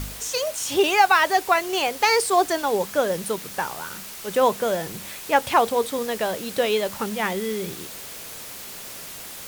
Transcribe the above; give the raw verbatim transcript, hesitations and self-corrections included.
新奇了吧这个观念？但是说真的，我个人做不到啦。我觉得我个人要跳脱出那个一对一的框架，还是